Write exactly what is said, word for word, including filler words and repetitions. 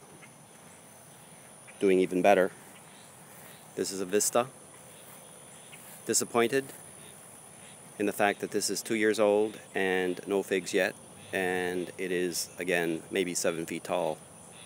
doing even better. This is a Vista. Disappointed in the fact that this is two years old and no figs yet, and it is, again, maybe seven feet tall.